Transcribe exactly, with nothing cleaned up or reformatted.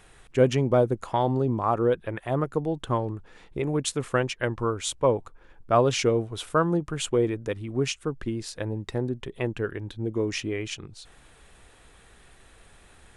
Judging by the calmly moderate and amicable tone in which the French emperor spoke, Balashëv was firmly persuaded that he wished for peace and intended to enter into negotiations.